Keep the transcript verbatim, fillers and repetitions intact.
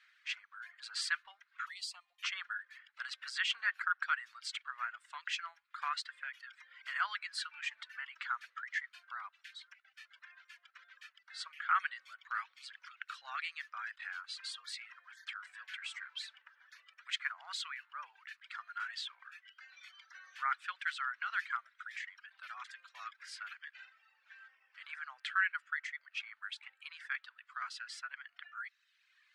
chamber is a simple, pre-assembled chamber that is positioned at curb cut inlets to provide a functional, cost-effective, and elegant solution to many common pretreatment problems. Some common inlet problems include clogging and bypass associated with turf filter strips, which can also erode and become an eyesore. Rock filters are another common pretreatment that often clog with sediment, and even alternative pretreatment chambers can ineffectively process sediment and debris.